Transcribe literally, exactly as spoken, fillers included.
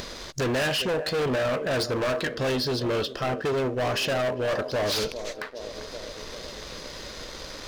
The National came out as the marketplace's most popular washout water closet.